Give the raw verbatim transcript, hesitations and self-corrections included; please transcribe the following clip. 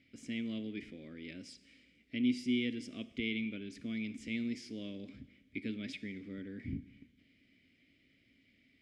the same level before, yes. And you see it is updating, but it's going insanely slow because of my screen recorder.